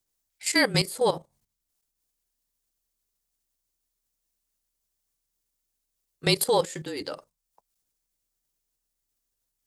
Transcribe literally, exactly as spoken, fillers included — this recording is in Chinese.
是没错，没错，是对的。